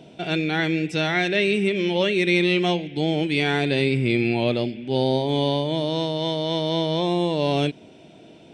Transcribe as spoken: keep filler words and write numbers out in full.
أنعمت عليهم غير المغضوب عليهم ولا الضالين.